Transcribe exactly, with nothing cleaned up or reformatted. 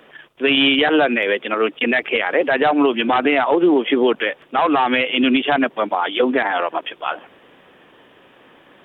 ဒီရလနဲ့ပဲကျွန်တော်တို့ကျင်းတဲ့ခဲ့ရတယ်ဒါကြောင့်မလို့မြန်မာသင်းကအုပ်စုကိုဖြစ်ဖို့အတွက်နောက်လာမယ့်အင်ဒိုနီးရှားနဲ့ပွဲမှာရုန်းကန်ရတော့မှာဖြစ်ပါတယ်